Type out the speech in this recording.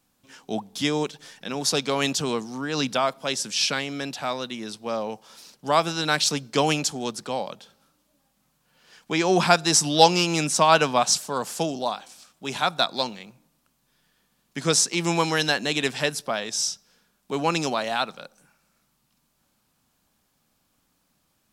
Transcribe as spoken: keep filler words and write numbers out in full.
or guilt, and also go into a really dark place of shame mentality as well, rather than actually going towards God. We all have this longing inside of us for a full life. We have that longing. Because even when we're in that negative headspace, we're wanting a way out of it.